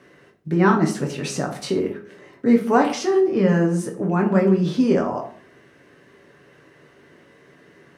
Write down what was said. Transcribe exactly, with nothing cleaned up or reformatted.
Be honest with yourself too. Reflection is one way we heal.